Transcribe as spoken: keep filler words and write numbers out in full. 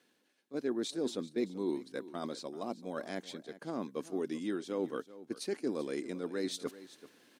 But there were still some big moves that promise a lot more action to come before the year's over, particularly in the race to